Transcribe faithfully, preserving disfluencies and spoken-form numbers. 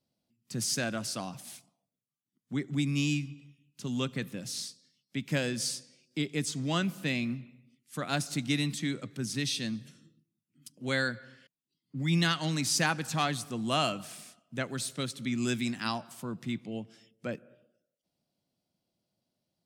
to set us off. We, we need to look at this, because it, it's one thing for us to get into a position where we not only sabotage the love that we're supposed to be living out for people, but